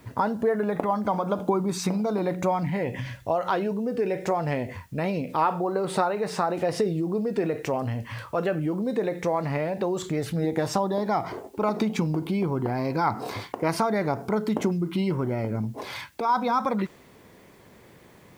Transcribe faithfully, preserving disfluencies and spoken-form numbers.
Unpaired electron का मतलब कोई भी सिंगल इलेक्ट्रॉन है और अयुग्मित इलेक्ट्रॉन है, नहीं, आप बोल रहे हो सारे के सारे कैसे युग्मित इलेक्ट्रॉन है। और जब युग्मित इलेक्ट्रॉन है तो उस केस में ये कैसा हो जाएगा, प्रतिचुंबकीय हो जाएगा। कैसा हो जाएगा, प्रतिचुंबकीय हो जाएगा। तो आप यहाँ पर